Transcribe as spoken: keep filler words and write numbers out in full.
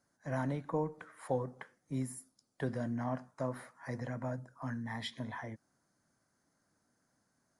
Ranikot Fort is to the north of Hyderabad on National Highway.